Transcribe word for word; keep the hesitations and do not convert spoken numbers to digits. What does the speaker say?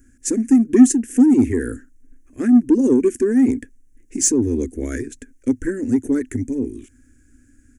Something deuced funny here. I'm blowed if there ain't," he soliloquized, apparently quite composed.